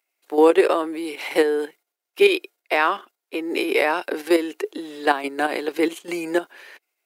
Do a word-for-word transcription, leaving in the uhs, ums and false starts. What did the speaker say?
spurgte, om vi havde G R N E R Weltliner eller Weltliner